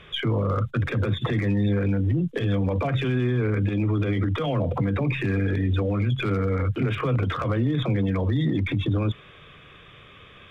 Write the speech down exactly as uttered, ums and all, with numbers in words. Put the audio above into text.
sur euh, notre capacité à gagner euh, notre vie. Et on ne va pas attirer euh, des nouveaux agriculteurs en leur promettant qu'ils auront juste euh, le choix de travailler sans gagner leur vie et puis qu'ils ont